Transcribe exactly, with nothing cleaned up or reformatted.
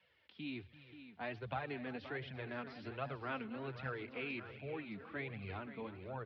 Kyiv, as the Biden administration announces another round of military aid for Ukraine in the ongoing war.